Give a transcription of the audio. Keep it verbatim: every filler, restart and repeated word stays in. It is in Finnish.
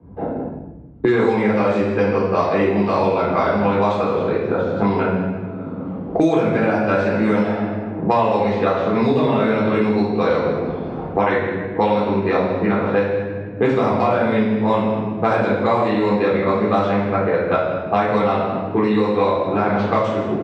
yöunia tai sitten tota, ei unta ollenkaan. Ja mulla oli vastatossa itse asiassa semmonen kuuden perättäisen yön valvomisjakso. Muutamana yönä tuli nukuttua jo pari, kolme tuntia, mutta siinäpä se. Nyt vähän paremmin on vähentänyt kahvinjuontia, mikä on hyvä sen takia, että aikoinaan tuli juotua lähemmäs kaksikymmentä